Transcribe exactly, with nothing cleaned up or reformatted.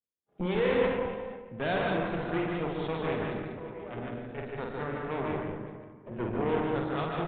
Here, that is the breach of sovereignty, and it's a territory. The world has not